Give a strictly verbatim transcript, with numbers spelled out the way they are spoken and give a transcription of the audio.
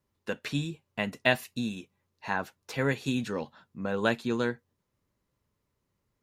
The P and Fe have tetrahedral molecular